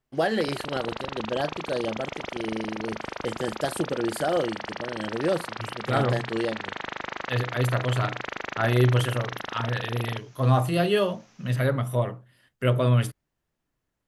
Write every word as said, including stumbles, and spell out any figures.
Igual es una cuestión de práctica y aparte que está, está supervisado y te pone nervioso mientras Claro, estás estudiando. es- ahí está cosa. Ahí, pues eso, a- eh, cuando hacía yo, me salía mejor. Pero cuando me